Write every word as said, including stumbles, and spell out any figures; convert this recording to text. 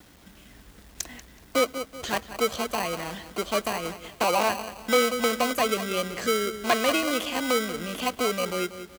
ทัดกูเข้าใจนะกูเข้าใจแต่ว่ามึงมึงต้องใจเย็นๆคือมันไม่ได้มีแค่มึงหรือมีแค่กูในบริ